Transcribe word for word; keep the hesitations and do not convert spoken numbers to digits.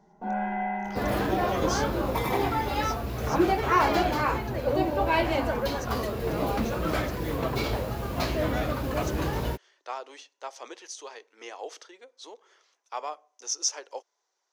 Dadurch, da vermittelst du halt mehr Aufträge, so, aber das ist halt auch